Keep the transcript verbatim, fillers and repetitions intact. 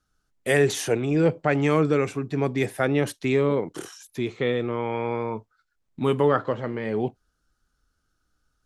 El sonido español de los últimos diez años, tío, pf, sí que no... Muy pocas cosas me gustan.